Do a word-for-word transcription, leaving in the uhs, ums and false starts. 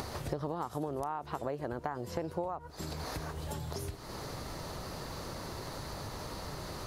ซึ่งเขาหาข้อมูลว่าผักใบเขียวต่างๆเช่นพวก